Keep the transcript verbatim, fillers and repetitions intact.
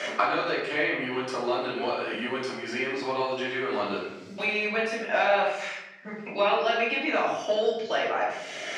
I know they came. You went to London. What? You went to museums. What all did you do in London? We went to. Uh, well, let me give you the whole play by.